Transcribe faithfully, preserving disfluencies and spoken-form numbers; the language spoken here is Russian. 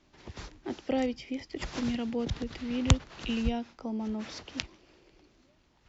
отправить весточку не работает виджет илья колмановский